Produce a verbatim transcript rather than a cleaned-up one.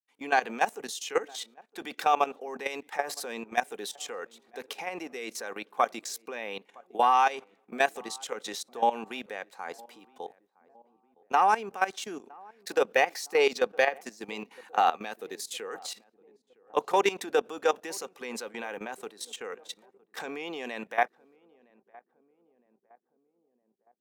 United Methodist Church. To become an ordained pastor in Methodist Church, the candidates are required to explain why Methodist churches don't rebaptize people. Now I invite you to the backstage of baptism in uh, Methodist Church. According to the Book of Disciplines of United Methodist Church, communion and baptism